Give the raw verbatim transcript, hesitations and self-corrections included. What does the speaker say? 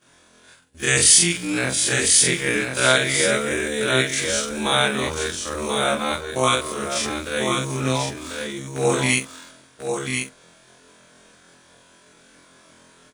Designa secretaria de Derechos Humanos del programa cuatrocientos ochenta y uno Poli, Poli,